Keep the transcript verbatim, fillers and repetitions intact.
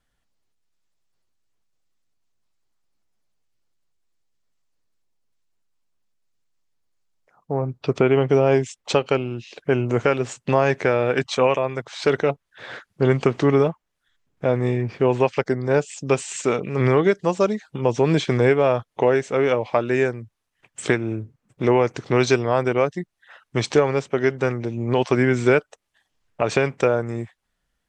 هو انت تقريبا كده عايز تشغل الذكاء الاصطناعي ك اتش ار عندك في الشركة من اللي انت بتقوله ده، يعني يوظف لك الناس. بس من وجهة نظري ما اظنش ان هيبقى كويس قوي، او حاليا في ال- اللي هو التكنولوجيا اللي معانا دلوقتي مش تبقى مناسبة جدا للنقطة دي بالذات. عشان انت يعني